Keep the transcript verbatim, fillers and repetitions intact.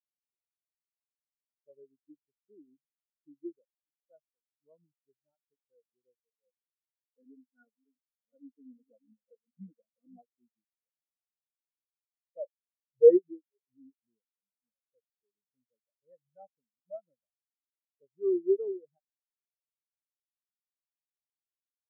So they would give the food to widows, especially. Romans did not take care of widows or orphans. They didn't have anything in the government that would do that, unlike we do today. So they would do it, you know, things like that. They had nothing, none of that. So if you're a widow, you have